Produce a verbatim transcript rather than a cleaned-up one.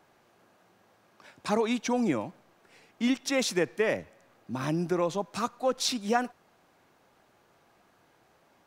바로 이 종이요, 일제시대 때 만들어서 바꿔치기한